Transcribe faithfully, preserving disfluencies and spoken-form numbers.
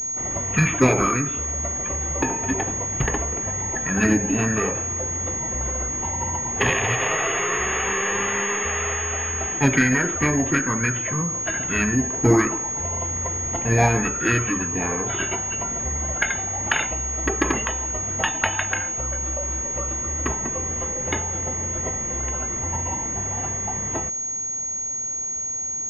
two strawberries, and then we'll blend up Okay, next then we'll take our mixture and we'll pour it along the edge of the glass.